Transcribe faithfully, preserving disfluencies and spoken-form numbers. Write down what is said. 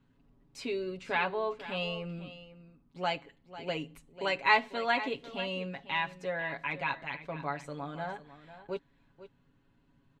to travel, to travel came, came like, like late. late. Like I feel like, like, it, feel came like it came after, after I got back I from got Barcelona, back from Barcelona, which